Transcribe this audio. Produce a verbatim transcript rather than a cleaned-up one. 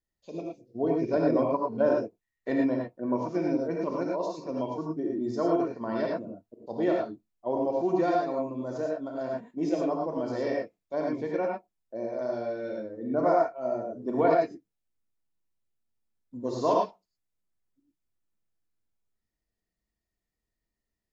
خدنا بوينت ثانيه لو انت واخد بالك ان المفروض ان الانترنت اصلا كان المفروض بيزود اجتماعياتنا الطبيعي، او المفروض يعني او انه ميزه من اكبر مزاياه، فاهم الفكره؟ آه انما آه دلوقتي بالظبط